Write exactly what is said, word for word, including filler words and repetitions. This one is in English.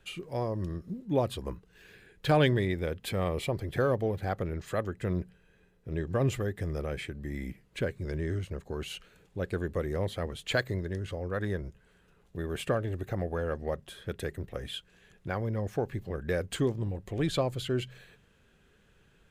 um, lots of them, telling me that uh, something terrible had happened in Fredericton, New Brunswick, and that I should be checking the news. And of course, like everybody else, I was checking the news already, and we were starting to become aware of what had taken place. Now we know four people are dead. Two of them were police officers.